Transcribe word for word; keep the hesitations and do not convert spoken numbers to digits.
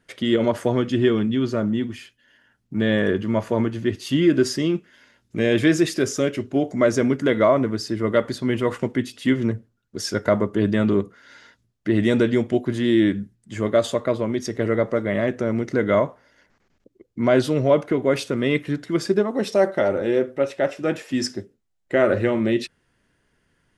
Acho que é uma forma de reunir os amigos, né, de uma forma divertida, assim, né? Às vezes é estressante um pouco, mas é muito legal, né? Você jogar, principalmente jogos competitivos, né? Você acaba perdendo, perdendo ali um pouco de, de jogar só casualmente, você quer jogar para ganhar, então é muito legal. Mas um hobby que eu gosto também, acredito que você deva gostar, cara, é praticar atividade física. Cara, realmente.